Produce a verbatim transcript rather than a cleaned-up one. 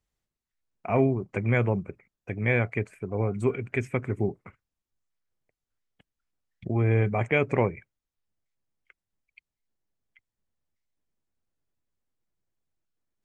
او تجميع دمبل، تجميع كتف اللي هو تزق بكتفك لفوق. وبعد كده تراي.